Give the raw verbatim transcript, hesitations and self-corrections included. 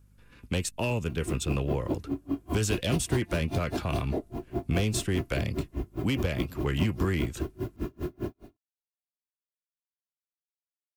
makes all the difference in the world. Visit m street bank dot com. Main Street Bank. We bank where you breathe.